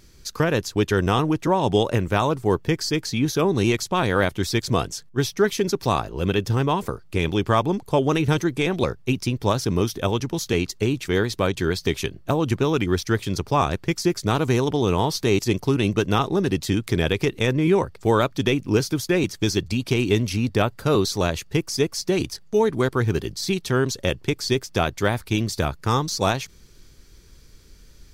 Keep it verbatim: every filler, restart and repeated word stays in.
Credits, which are non-withdrawable and valid for Pick six use only, expire after six months. Restrictions apply. Limited time offer. Gambling problem? Call one eight hundred gambler. eighteen plus in most eligible states. Age varies by jurisdiction. Eligibility restrictions apply. Pick six not available in all states, including but not limited to Connecticut and New York. For up-to-date list of states, visit dkng.co slash pick six states. Void where prohibited. See terms at pick six dot draftkings dot com slash